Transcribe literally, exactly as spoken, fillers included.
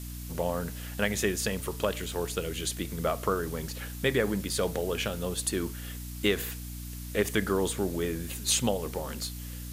barn. And I can say the same for Pletcher's horse that I was just speaking about, Prairie Wings. Maybe I wouldn't be so bullish on those two if if the girls were with smaller barns.